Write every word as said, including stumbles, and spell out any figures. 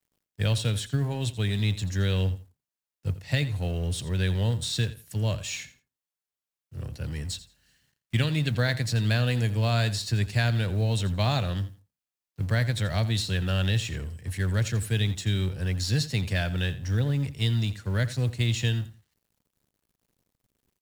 They also have screw holes, but you need to drill the peg holes or they won't sit flush. I don't know what that means. You don't need the brackets in mounting the glides to the cabinet walls or bottom. The brackets are obviously a non-issue. If you're retrofitting to an existing cabinet, drilling in the correct location